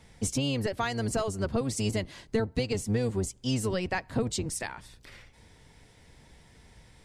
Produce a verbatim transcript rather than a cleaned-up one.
These teams that find themselves in the postseason, their biggest move was easily that coaching staff.